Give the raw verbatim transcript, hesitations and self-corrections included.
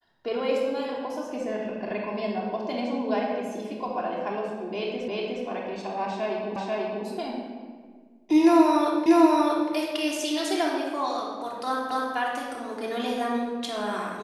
Pero es una de las cosas que se re recomiendan. ¿Vos tenés un lugar específico para dejar los juguetes juguetes para que ella vaya y vaya y busque? No, no, es que si no se los dejo por todas todas partes, como que no les da mucha